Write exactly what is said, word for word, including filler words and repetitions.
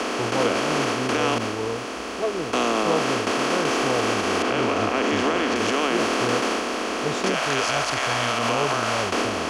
from what I do now, in the world. twelve minutes, a very small window. Anyway, he's ready to join. They seem to occupy an inordinate amount of time.